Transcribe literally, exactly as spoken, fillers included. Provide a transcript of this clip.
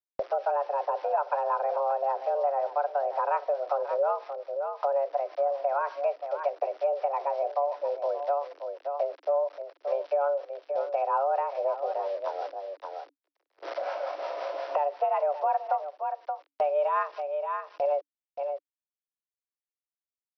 Toda la tratativa para la remodelación del aeropuerto de Carrasco continuó, continuó con el presidente Vázquez y que el presidente Lacalle Pou impulsó en su misión integradora y descentralizadora. Tercer aeropuerto seguirá, seguirá en el